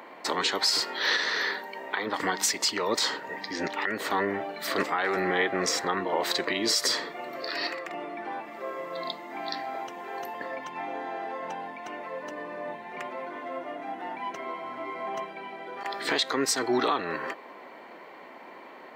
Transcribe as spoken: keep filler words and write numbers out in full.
Aber ich habe es einfach mal zitiert, diesen Anfang von Iron Maidens Number of the Beast. Vielleicht kommt es ja gut an.